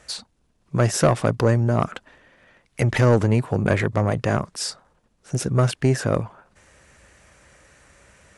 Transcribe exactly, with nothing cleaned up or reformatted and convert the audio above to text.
Myself I blame not, impelled in equal measure by my doubts, since it must be so.